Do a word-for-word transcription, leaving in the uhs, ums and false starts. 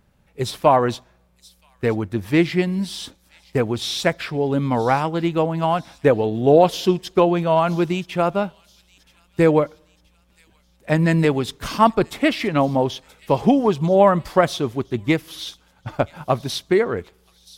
As far as there were divisions, there was sexual immorality going on, there were lawsuits going on with each other, there were, and then there was competition almost for who was more impressive with the gifts of the Spirit.